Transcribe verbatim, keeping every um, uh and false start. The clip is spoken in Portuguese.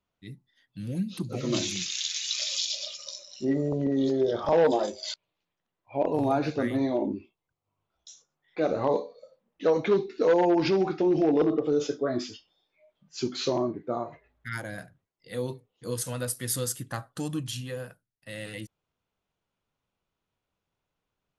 Muito bom. E Hollow Knight. Hollow Knight também é um... Cara, é o, é o jogo que estão enrolando pra fazer sequência. Silk Song e tal. Cara, eu, eu sou uma das pessoas que tá todo dia é,